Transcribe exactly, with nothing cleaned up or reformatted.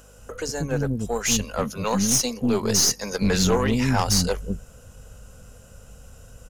represented a portion of North Saint Louis in the Missouri House of